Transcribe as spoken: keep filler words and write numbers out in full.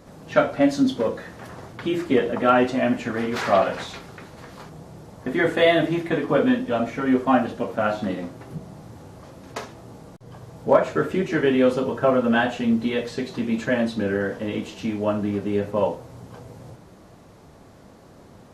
Chuck Penson's book, Heathkit, A Guide to Amateur Radio Products. If you're a fan of Heathkit equipment, I'm sure you'll find this book fascinating. Watch for future videos that will cover the matching D X sixty V transmitter and H G one B V F O.